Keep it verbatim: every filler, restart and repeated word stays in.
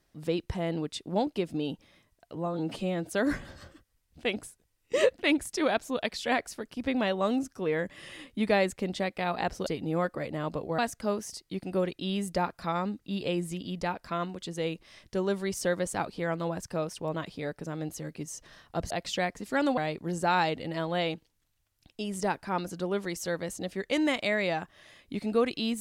vape pen, which won't give me lung cancer. Thanks. Thanks to Absolute Extracts for keeping my lungs clear. You guys can check out Absolute State New York right now, but we're West Coast. You can go to ease dot com, E A Z E dot com, which is a delivery service out here on the West Coast. Well, not here because I'm in Syracuse. Extracts. If you're on the where I reside in L A, ease dot com is a delivery service. And if you're in that area, you can go to ease